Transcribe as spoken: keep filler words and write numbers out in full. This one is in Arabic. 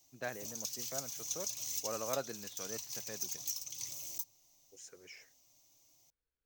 ده لان المصريين فعلا شطار ولا الغرض ان السعوديه تستفاد وكده؟ بص يا باشا،